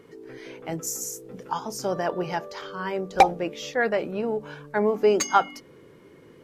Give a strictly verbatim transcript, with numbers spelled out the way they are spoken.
And also that we have time to make sure that you are moving up to